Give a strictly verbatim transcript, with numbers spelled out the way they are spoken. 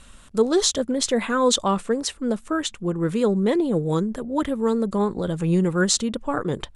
The list of Mister Howe's offerings from the first would reveal many a one that would have run the gauntlet of a university department.